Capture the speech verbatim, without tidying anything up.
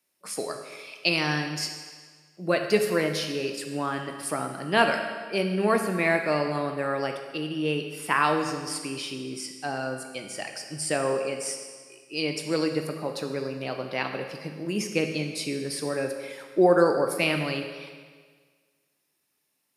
for, and what differentiates one from another. In North America alone, there are like eighty-eight thousand species of insects, and so it's it's really difficult to really nail them down. But if you can at least get into the sort of order or family